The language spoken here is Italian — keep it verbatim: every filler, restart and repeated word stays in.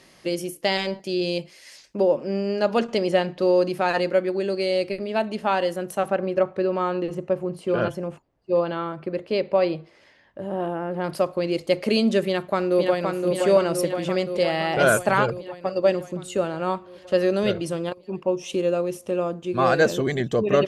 resistenti. Boh, mh, a volte mi sento di fare proprio quello che, che mi va di fare senza farmi troppe domande se poi funziona, se Certo. non funziona, anche perché poi, eh, cioè, non so come dirti, è cringe fino a quando fino a poi non quando, funziona o quando, semplicemente è, è Certo, strano certo. fino a quando poi non funziona, no? Cioè, secondo me Certo. bisogna anche un po' uscire da queste Ma logiche. adesso quindi il tuo Pure le approccio